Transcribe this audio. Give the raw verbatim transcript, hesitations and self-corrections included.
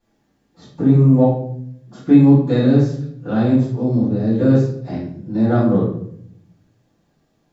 Springwood, Springwood Terrace, Lions Home of the Elders, and Neram Road.